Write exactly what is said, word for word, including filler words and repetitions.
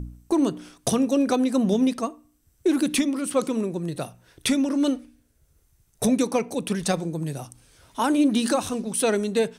그러면 건건감리가 뭡니까? 이렇게 되물을 수밖에 없는 겁니다. 되물으면 공격할 꼬투리를 잡은 겁니다. 아니 네가 한국 사람인데